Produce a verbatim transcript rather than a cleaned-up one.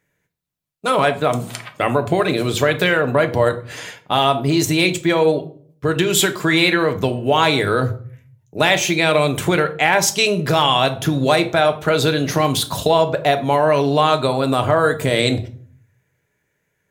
No, I, I'm I'm reporting. It was right there in Breitbart. Um, he's the H B O producer, creator of The Wire, lashing out on Twitter, asking God to wipe out President Trump's club at Mar-a-Lago in the hurricane.